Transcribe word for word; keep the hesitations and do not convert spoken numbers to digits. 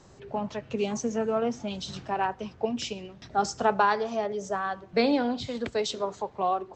contra crianças e adolescentes de caráter contínuo. Nosso trabalho é realizado bem antes do Festival Folclórico.